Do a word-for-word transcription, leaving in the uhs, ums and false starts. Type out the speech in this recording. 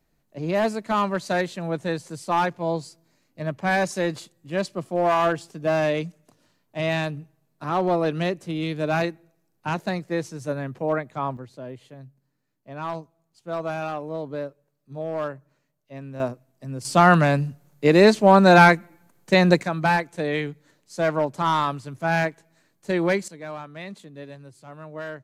He has a conversation with his disciples in a passage just before ours today, and I will admit to you that I, I think this is an important conversation, and I'll spell that out a little bit more in the in the sermon. It is one that I tend to come back to several times. In fact, two weeks ago I mentioned it in the sermon where